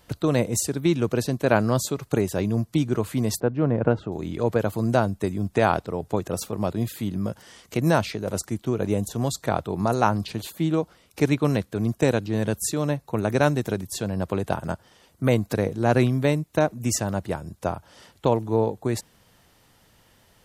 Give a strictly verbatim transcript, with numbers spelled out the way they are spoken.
Bertone e Servillo presenteranno a sorpresa in un pigro fine stagione Rasoi, opera fondante di un teatro poi trasformato in film, che nasce dalla scrittura di Enzo Moscato ma lancia il filo che riconnette un'intera generazione con la grande tradizione napoletana, mentre la reinventa di sana pianta. Tolgo questo